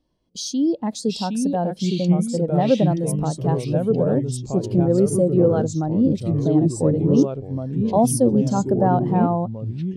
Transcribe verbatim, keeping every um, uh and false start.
She actually talks she about a few things that have never been on this podcast before, which can really save you a lot of money if you plan accordingly. Also, we talk about how